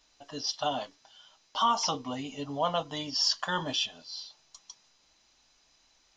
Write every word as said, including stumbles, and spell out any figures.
at this time, possibly in one of these skirmishes.